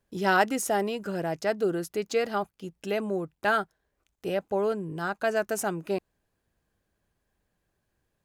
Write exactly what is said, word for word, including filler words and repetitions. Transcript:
ह्या दिसांनी घराच्या दुरुस्तेचेर हांव कितले मोडटां तें पळोवन नाका जाता सामकें.